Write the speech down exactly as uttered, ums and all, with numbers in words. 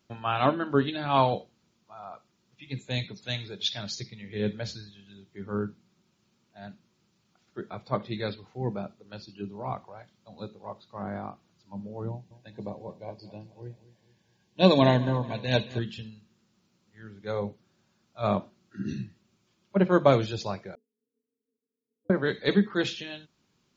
Mine. I remember, you know how, uh, if you can think of things that just kind of stick in your head, messages that you heard, and I've talked to you guys before about the message of the rock, right? Don't let the rocks cry out. It's a memorial. Think about what God's done for you. Another one I remember my dad preaching years ago. Uh, what if everybody was just like us? Every, every Christian